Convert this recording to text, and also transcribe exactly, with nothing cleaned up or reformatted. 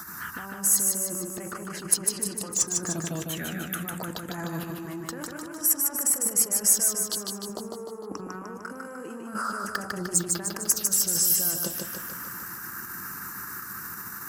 се преквалифицират и почнат да работят това, което правя в момента. Самата себе си, аз от много малка имах така предизвикателства с